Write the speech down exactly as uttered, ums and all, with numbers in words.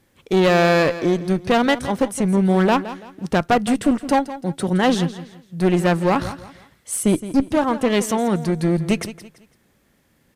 Et, euh, et de permettre en fait ces moments-là où tu n'as pas du tout le temps en tournage de les avoir, c'est hyper intéressant de, de, d'explorer